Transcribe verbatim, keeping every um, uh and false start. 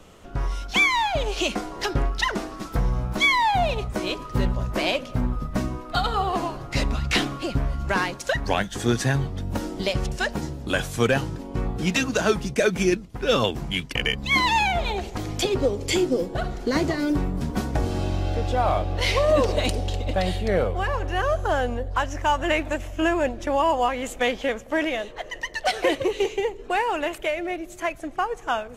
Yay! Come, jump! Yay! Sit. Good boy. Beg. Oh, good boy. Come here. Right foot. Right foot out. Left foot. Left foot out. You do the hokey cokey and... oh, you get it. Yay! Table, table. Lie down. Good job. Thank you. Thank you. Well done. I just can't believe the fluent Chihuahua you speak. It was brilliant. Well, let's get him ready to take some photos.